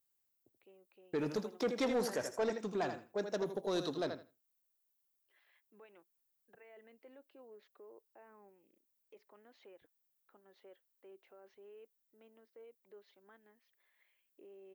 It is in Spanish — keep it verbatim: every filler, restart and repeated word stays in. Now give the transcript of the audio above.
Okay, okay. Pero tú, bueno, ¿qué, ¿qué buscas? ¿Cuál es tu plan? Cuéntame un poco de tu plan. Bueno, realmente lo que busco um, es conocer, conocer. De hecho, hace menos de dos semanas eh,